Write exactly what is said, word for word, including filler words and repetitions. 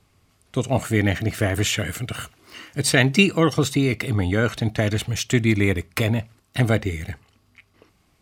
tot ongeveer negentien vijfenzeventig. Het zijn die orgels die ik in mijn jeugd en tijdens mijn studie leerde kennen en waarderen.